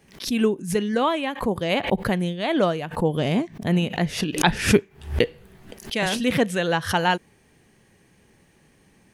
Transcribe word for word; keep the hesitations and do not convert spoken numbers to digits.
כאילו, זה לא היה קורה, או כנראה לא היה קורה, אני אשליך את זה לחלל.